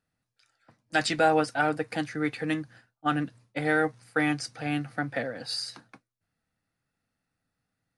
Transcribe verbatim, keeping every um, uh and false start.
Nachiba was out of the country returning on an Air France plane from Paris.